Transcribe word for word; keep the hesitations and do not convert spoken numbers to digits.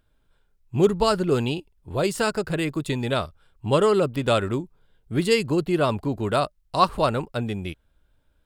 ముర్బాద్ లోని వైశాఖ ఖరేకు చెందిన మరో లబ్ధిదారుడు విజయ్ గోతీరాంకు కూడా ఆహ్వానం అందింది.